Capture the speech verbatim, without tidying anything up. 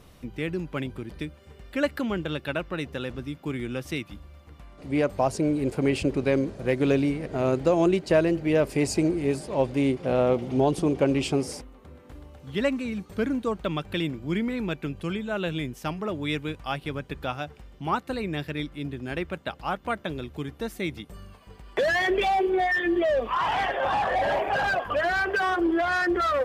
தேடும் பணி குறித்து கிழக்கு மண்டல கடற்படை தளபதி கூறியுள்ள செய்தி. We are passing information to them regularly. Uh, the only challenge we are facing is of the uh, monsoon conditions. இலங்கையில் பெருந்தோட்ட மக்களின் உரிமை மற்றும் தொழிலாளர்களின் சம்பள உயர்வு ஆகியவற்றுக்காக மாத்தளை நகரில் இன்று நடைபெற்ற ஆர்ப்பாட்டங்கள் குறித்த செய்தி.